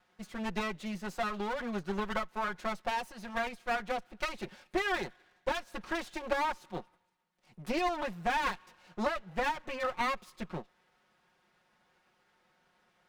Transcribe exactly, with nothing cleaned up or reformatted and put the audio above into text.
from the dead, Jesus our Lord, who was delivered up for our trespasses and raised for our justification. Period. That's the Christian gospel. Deal with that. Let that be your obstacle.